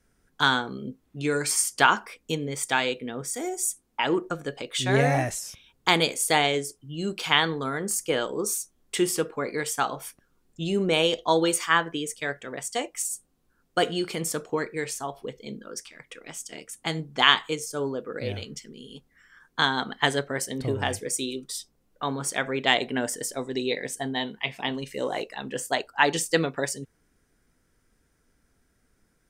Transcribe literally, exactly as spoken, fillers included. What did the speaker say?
um, you're stuck in this diagnosis out of the picture. Yes. And it says you can learn skills to support yourself. You may always have these characteristics, but you can support yourself within those characteristics. And that is so liberating yeah. to me um, as a person totally. who has received almost every diagnosis over the years. And then I finally feel like I'm just like, I just am a person.